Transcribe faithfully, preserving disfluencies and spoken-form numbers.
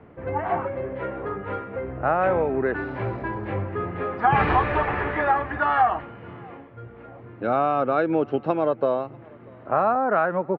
아이고 그래. 자, 검정 두 개 나옵니다. 야, 라이머 좋다 말았다. 아, 라이머 거